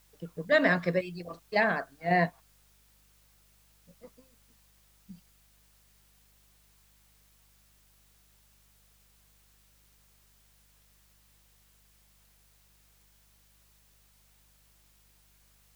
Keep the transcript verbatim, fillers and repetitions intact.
Perché il problema è anche per i divorziati, eh.